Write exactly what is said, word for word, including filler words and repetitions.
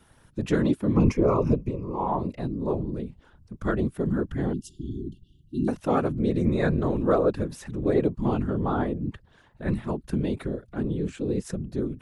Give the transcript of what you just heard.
The journey from Montreal had been long and lonely, the parting from her parents hard, and the thought of meeting the unknown relatives had weighed upon her mind and helped to make her unusually subdued.